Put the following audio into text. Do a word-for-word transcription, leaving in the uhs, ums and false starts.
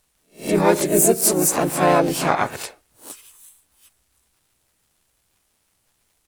Die heutige Sitzung ist ein feierlicher Akt.